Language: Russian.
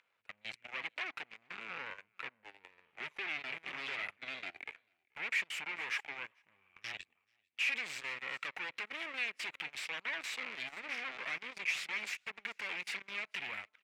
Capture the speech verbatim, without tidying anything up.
не избивали палками, но как бы выходили из лилии. В общем, суровая школа жизни. Через какое-то время те, кто не сломался и выжил, они зачислялись в подготовительный отряд.